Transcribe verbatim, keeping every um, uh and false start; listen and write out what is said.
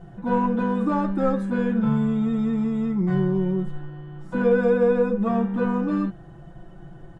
conduza teus filhinhos cedo ao trono